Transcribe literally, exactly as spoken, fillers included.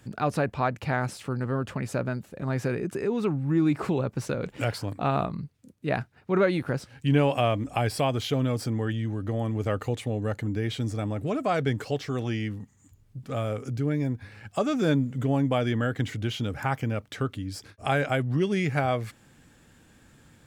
Outside Podcasts for November twenty-seventh. And like I said, it's, it was a really cool episode. Excellent. Um, yeah. What about you, Chris? You know, um, I saw the show notes and where you were going with our cultural recommendations, and I'm like, what have I been culturally uh, doing? And other than going by the American tradition of hacking up turkeys, I, I really have